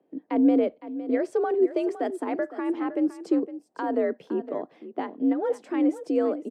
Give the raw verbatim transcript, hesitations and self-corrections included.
Admit it, you're someone who thinks that cybercrime happens to other people, that no one's trying to steal